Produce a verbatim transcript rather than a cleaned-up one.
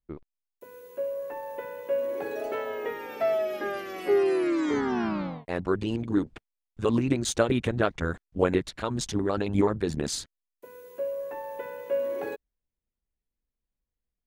Aberdeen Group. The leading study conductor when it comes to running your business.